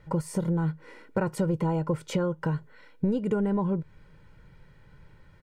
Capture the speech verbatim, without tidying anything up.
jako srna, pracovitá jako včelka. Nikdo nemohl